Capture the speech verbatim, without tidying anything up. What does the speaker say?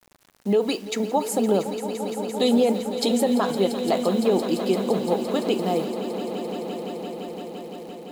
nếu bị Trung Quốc xâm lược. Tuy nhiên, chính dân mạng Việt lại có nhiều ý kiến ủng hộ quyết định này.